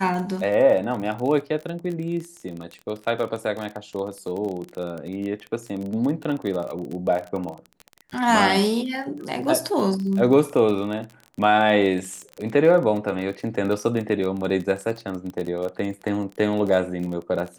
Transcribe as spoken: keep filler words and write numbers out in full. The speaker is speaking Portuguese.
É, não, minha rua aqui é tranquilíssima. Tipo, eu saio pra passear com a minha cachorra solta. E é, tipo assim, muito tranquila o, o bairro que eu moro. Ah, Mas aí é, é gostoso. é gostoso, né? Mas o interior é bom também, eu te entendo. Eu sou do interior, eu morei dezessete anos no interior. Tem, tem, um, tem um lugarzinho no meu coração.